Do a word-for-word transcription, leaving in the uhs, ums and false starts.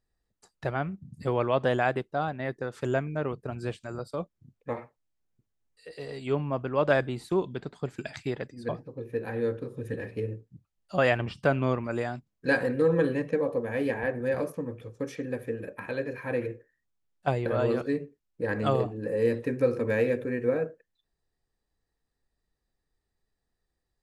تمام. هو الوضع العادي بتاعها ان هي بتبقى في اللامينر والترانزيشنال ده، صح؟ صح. آه، يوم ما بالوضع بيسوء بتدخل في الأخيرة دي، صح؟ بتدخل في ال- أيوة بتدخل في الأخيرة. اه يعني مش ده النورمال يعني. لا، النورمال اللي هي تبقى طبيعية عادي، وهي أصلا ما بتدخلش إلا في الحالات الحرجة. ايوه فاهم ايوه. قصدي؟ يعني ال- اه ال- هي بتفضل طبيعية طول الوقت.